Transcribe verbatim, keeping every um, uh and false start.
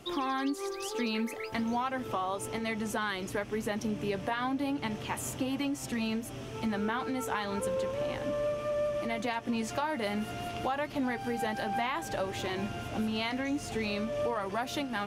ponds, streams, and waterfalls in their designs, representing the abounding and cascading streams in the mountainous islands of Japan. In a Japanese garden, water can represent a vast ocean, a meandering stream, or a rushing mountain.